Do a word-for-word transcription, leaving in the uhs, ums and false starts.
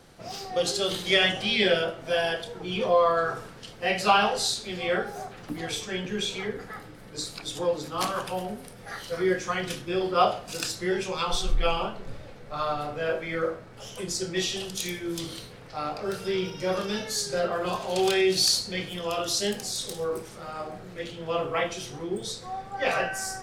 But still, the idea that we are exiles in the earth, we are strangers here, this, this world is not our home, that we are trying to build up the spiritual house of God, uh, that we are in submission to uh, earthly governments that are not always making a lot of sense or uh, making a lot of righteous rules. Yeah, it's